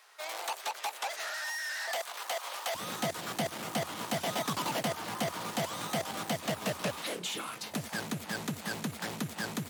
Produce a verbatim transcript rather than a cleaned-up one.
Headshot.